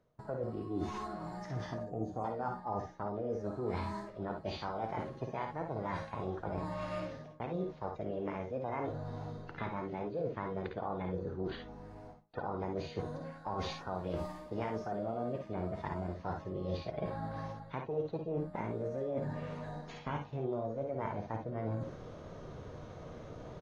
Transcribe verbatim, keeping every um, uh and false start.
pada diri. Inshallah ortamı zuhur اینا بشارت از کسی از نداره وقت کنه ولی فاطمه مرزه دارن قدم رنجه میفرمدن تو عالم ظهور تو عالم شد آشکاره دیگه همسال ما رو میتونن بفرمن فاطمه شده حتی یک کسی به اندازه سطح نازل معرفت منم